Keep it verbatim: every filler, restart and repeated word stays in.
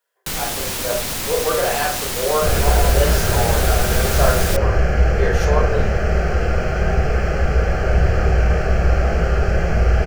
I think that we're, we're going to have some more and all of this on uh, Inside the Storm here shortly.